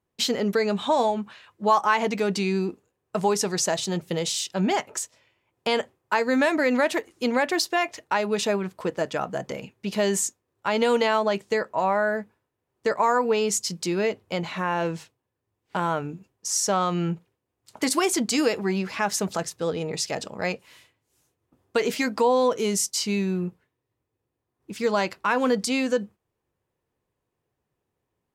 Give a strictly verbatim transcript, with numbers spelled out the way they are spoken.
and bring him home while I had to go do a voiceover session and finish a mix. And I remember in retro in retrospect, I wish I would have quit that job that day, because I know now, like, there are there are ways to do it and have um, some there's ways to do it where you have some flexibility in your schedule, right? But if your goal is to, if you're like, I want to do the